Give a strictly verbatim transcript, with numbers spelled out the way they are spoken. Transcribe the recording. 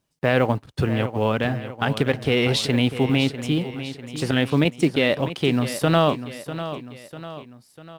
Spero con tutto il mio cuore, anche perché esce nei fumetti. Ci sono i fumetti che, ok, non sono